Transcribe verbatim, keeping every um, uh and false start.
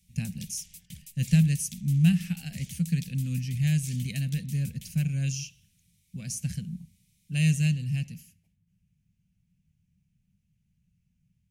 تابلتس. التابلتس ما حققت فكرة انه الجهاز اللي انا بقدر اتفرج واستخدمه. لا يزال الهاتف